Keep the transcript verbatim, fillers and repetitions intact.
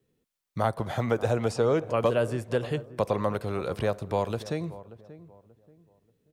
معكم محمد أهل مسعود وعبد العزيز الدلحي بطل المملكة في رياضة الباور ليفتنج.